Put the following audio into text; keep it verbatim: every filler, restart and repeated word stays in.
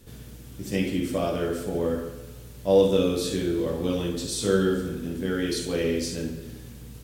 We thank you, Father, for all of those who are willing to serve in, in various ways, and